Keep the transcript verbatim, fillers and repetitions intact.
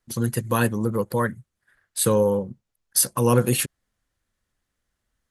implemented by the Liberal Party. So, s- a lot of issues